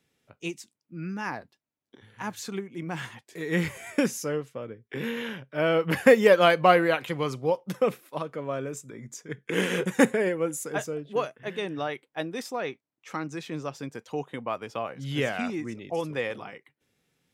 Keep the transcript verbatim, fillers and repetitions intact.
It's mad. Absolutely mad. It is so funny. Um, yeah, like my reaction was, "What the fuck am I listening to?" It was so, so true. What again? Like, and this like transitions us into talking about this artist. Yeah, he is we need on there like